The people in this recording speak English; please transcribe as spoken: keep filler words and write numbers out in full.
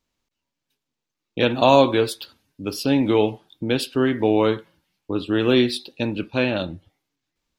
In August, the single "Mystery Boy" was released in Japan.